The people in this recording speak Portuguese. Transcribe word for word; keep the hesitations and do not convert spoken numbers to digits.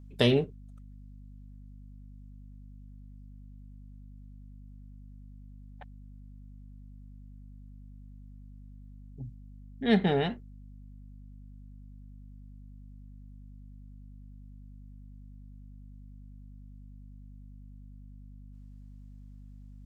Tem. Uhum.